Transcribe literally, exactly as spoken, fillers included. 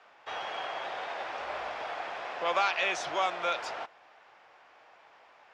Well, that is one that